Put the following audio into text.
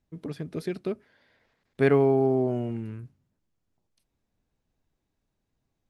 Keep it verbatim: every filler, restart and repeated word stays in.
cien por ciento cierto, pero...